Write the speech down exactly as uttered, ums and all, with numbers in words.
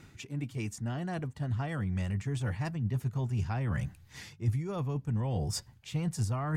which indicates nine out of ten hiring managers are having difficulty hiring. If you have open roles, chances are